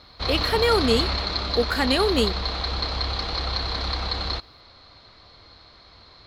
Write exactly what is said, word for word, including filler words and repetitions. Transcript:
এখানেও নেই, ওখানেও নেই।